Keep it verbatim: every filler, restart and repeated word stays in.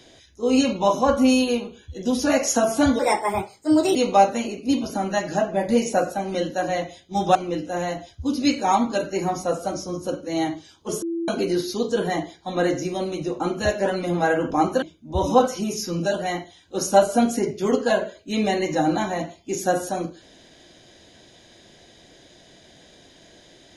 तो ये बहुत ही दूसरा एक सत्संग हो जाता है। तो मुझे ये बातें इतनी पसंद है, घर बैठे ही सत्संग मिलता है, मोबाइल मिलता है, कुछ भी काम करते हम सत्संग सुन सकते हैं। और सत्संग के जो सूत्र हैं हमारे जीवन में, जो अंतःकरण में हमारा रूपांतर बहुत ही सुंदर है। और सत्संग से जुड़कर ये मैंने जाना है कि सत्संग